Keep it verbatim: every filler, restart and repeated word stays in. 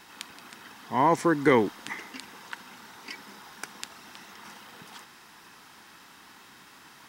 All for a goat.